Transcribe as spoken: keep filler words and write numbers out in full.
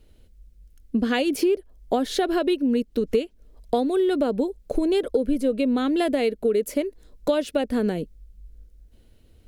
ভাইঝির অস্বাভাবিক মৃত্যুতে অমূল্যবাবু খুনের অভিযোগে মামলা দায়ের করেছেন কসবা থানায়।